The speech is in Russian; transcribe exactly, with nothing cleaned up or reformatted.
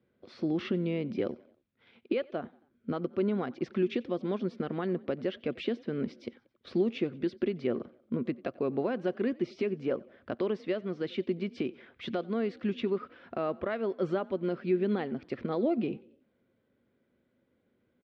слушания дел. Это, надо понимать, исключит возможность нормальной поддержки общественности в случаях беспредела. Ну, ведь такое бывает, закрытость всех дел, которые связаны с защитой детей. Вообще-то одно из ключевых э, правил западных ювенальных технологий